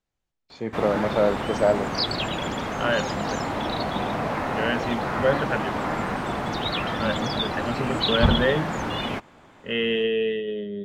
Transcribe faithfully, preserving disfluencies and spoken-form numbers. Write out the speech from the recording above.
Sí, probemos a ver qué sale. A ver, no sé. Yo voy a decir, voy a empezar yo. A ver, yo tengo el superpoder de... eh,